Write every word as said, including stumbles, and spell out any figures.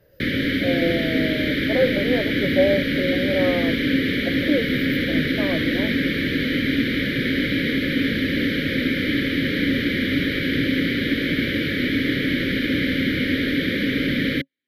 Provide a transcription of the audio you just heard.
eh, però in maniera proprio forte, in maniera alcuni sono stati, no?